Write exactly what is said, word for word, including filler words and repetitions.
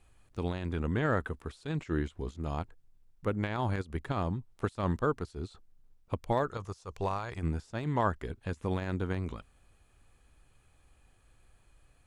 The land in America for centuries was not, but now has become, for some purposes, a part of the supply in the same market as the land of England.